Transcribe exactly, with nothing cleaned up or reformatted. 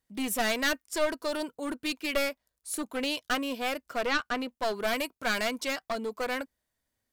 डिझायनांत चड करून उडपी किडे, सुकणीं आनी हेर खऱ्या आनी पौराणीक प्राण्यांचें अनुकरण